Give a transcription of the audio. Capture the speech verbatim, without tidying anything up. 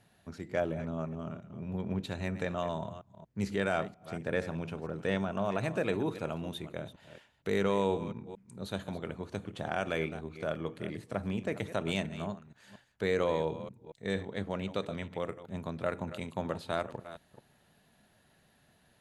musicales, no, no, mu- mucha gente no, ni siquiera se interesa mucho por el tema, ¿no? A la gente le gusta la música, pero, o sea, es como que les gusta escucharla y les gusta lo que les transmite, que está bien, ¿no? Pero es, es bonito también poder encontrar con quién conversar,